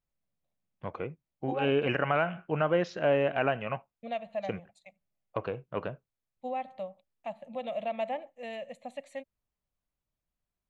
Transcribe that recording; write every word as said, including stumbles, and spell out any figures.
Ok. U- eh, el Cuarto, Ramadán una vez eh, al año, ¿no? una vez al año, Siempre. sí. Ok, ok. Cuarto, hace- bueno, el Ramadán eh, estás exento.